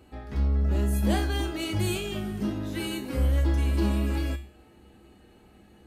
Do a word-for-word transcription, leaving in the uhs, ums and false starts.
Bez tebe mi